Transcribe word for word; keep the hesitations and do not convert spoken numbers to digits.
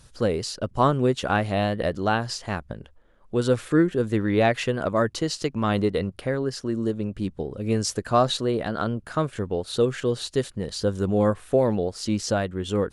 place upon which I had at last happened was a fruit of the reaction of artistic-minded and carelessly living people against the costly and uncomfortable social stiffness of the more formal seaside resort.